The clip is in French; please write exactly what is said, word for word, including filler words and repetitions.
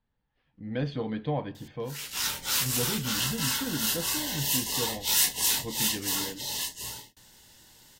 Mais se remettant avec effort. Vous avez une délicieuse réputation, monsieur Espérance, reprit Gabriel.